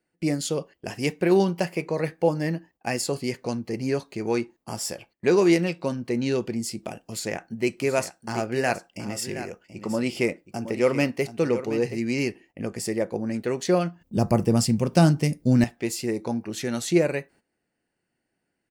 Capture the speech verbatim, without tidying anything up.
pienso las diez preguntas que corresponden a esos diez contenidos que voy a hacer. Luego viene el contenido principal, o sea, de qué vas a hablar en ese video. Y como dije anteriormente, esto lo podés dividir en lo que sería como una introducción, la parte más importante, una especie de conclusión o cierre.